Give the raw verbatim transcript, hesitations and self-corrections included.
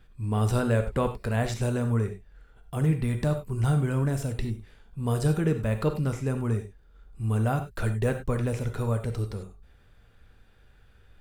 माझा laptop crash झाल्यामुळे आणि डेटा पुन्हा मिळवण्यासाठी माझ्याकडे बॅकअप नसल्यामुळे मला खड्ड्यात पडल्यासारखं वाटत होतं.